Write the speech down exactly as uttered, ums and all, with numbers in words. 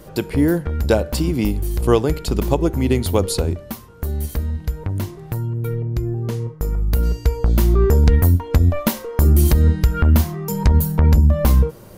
depeer dot t v for a link to the public meetings website.